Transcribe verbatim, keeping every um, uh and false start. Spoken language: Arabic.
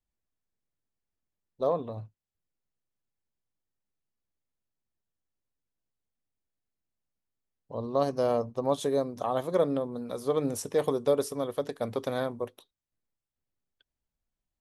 لا والله. والله ده ده ماتش جامد على فكرة، انه من اسباب ان السيتي ياخد الدوري السنة اللي فاتت كان توتنهام برضه.